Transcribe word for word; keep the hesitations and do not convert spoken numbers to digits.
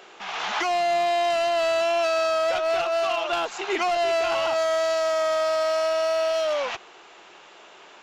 골! 깜짝 놀라 신입